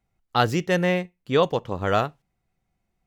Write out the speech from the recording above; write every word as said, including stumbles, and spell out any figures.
আজি তেনে কিয় পথহাৰা